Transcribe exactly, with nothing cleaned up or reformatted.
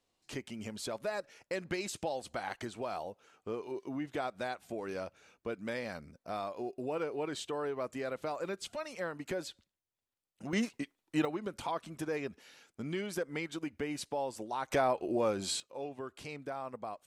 kicking himself. That and baseball's back as well. Uh, we've got that for you. But, man, uh, what a, what a story about the N F L. And it's funny, Aaron, because we you know, we've been talking today, and the news that Major League Baseball's lockout was over came down about